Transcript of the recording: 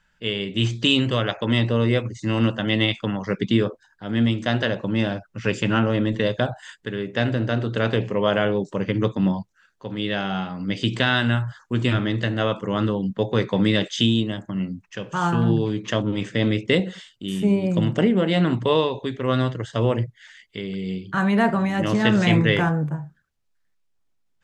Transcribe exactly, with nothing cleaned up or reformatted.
eh, distinto a las comidas de todos los días, porque si no uno también es como repetido. A mí me encanta la comida regional, obviamente de acá, pero de tanto en tanto trato de probar algo, por ejemplo, como comida mexicana. Últimamente andaba probando un poco de comida china con chop Ah, suey, chow mein fen, ¿viste? Y como sí. para ir variando un poco y probando otros sabores. Eh, A mí la y comida no china sé, me siempre. encanta.